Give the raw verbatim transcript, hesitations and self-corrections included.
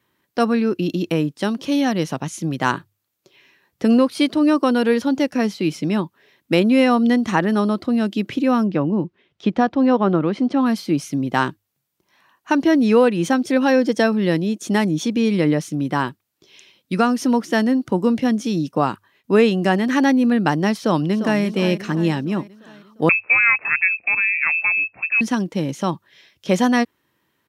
weea 점 kr에서 받습니다. 등록 시 통역 언어를 선택할 수 있으며 메뉴에 없는 다른 언어 통역이 필요한 경우 기타 통역 언어로 신청할 수 있습니다. 한편 이월 이삼칠 화요제자 훈련이 지난 이십이일 열렸습니다. 유광수 목사는 복음 편지 이 과 왜 인간은 하나님을 만날 수 없는가에 대해 강의하며 원하는 상태에서 계산할